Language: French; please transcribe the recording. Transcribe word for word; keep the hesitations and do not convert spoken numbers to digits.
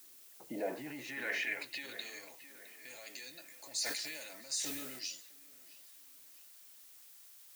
Il a dirigé la chaire Théodore Verhaegen consacrée à la maçonnologie.